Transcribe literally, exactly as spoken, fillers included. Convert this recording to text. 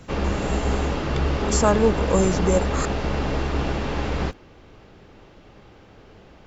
салют ой сбер